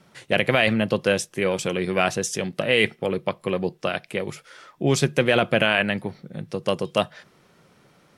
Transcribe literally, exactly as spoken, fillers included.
järkevä ihminen totesi, että joo, se oli hyvä sessio, mutta ei, oli pakko levuttaa äkkiä uusi, uusi sitten vielä perään ennen kuin tota, tota,